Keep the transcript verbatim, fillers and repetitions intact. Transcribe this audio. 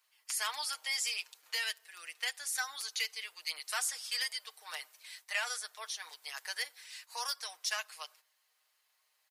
Само за тези девет приоритета, само за четири години. Това са хиляди документи. Трябва да започнем от някъде. Хората очакват